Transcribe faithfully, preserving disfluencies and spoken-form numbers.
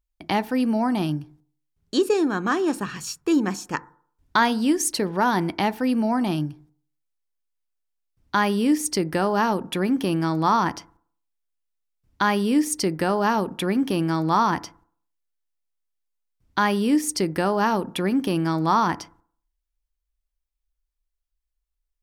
every morning. 以前は毎朝走っていました。I used to run every morning. I used to go out drinking a lot. I used to go out drinking a lot. I used to go out drinking a lot.